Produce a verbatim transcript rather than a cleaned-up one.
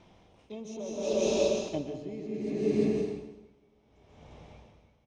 insects and diseases.